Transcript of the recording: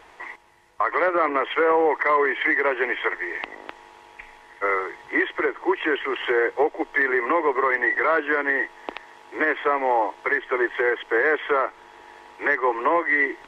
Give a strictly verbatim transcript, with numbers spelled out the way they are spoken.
a gledam na sve ovo kao i svi građani Srbije. E, ispred kuće su se okupili mnogobrojni građani, ne samo pristalice es pe es-a, nego mnogi